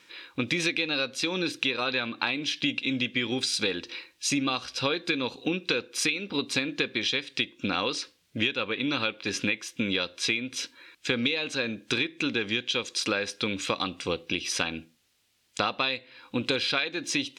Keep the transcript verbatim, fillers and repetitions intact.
Und diese Generation ist gerade am Einstieg in die Berufswelt. Sie macht heute noch unter zehn Prozent der Beschäftigten aus, wird aber innerhalb des nächsten Jahrzehnts für mehr als ein Drittel der Wirtschaftsleistung verantwortlich sein. Dabei unterscheidet sich